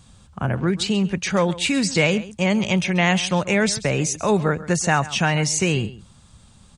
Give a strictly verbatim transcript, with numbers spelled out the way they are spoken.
on a routine patrol Tuesday in international airspace over the South China Sea.